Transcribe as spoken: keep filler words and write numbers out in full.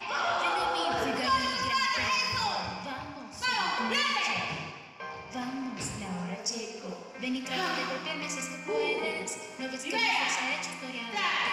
Vamos, Laura Checo. Ven y trátate de golpearme si es que puedes. No ves que me fuerza de hecho historia.